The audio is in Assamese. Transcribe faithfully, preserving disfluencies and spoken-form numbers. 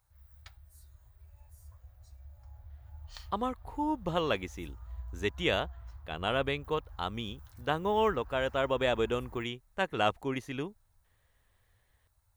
আমাৰ খুব ভাল লাগিছিল যেতিয়া কানাড়া বেংকত আমি ডাঙৰ লকাৰ এটাৰ বাবে আৱেদন কৰি তাক লাভ কৰিছিলোঁ।